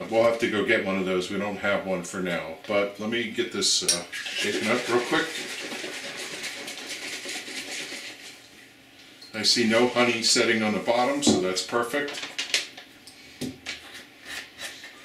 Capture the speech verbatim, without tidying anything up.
We'll have to go get one of those. We don't have one for now. But let me get this uh, shaken up real quick. I see no honey setting on the bottom, so that's perfect.